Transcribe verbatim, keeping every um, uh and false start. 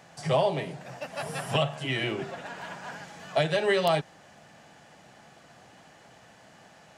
call me. Fuck you. I then realized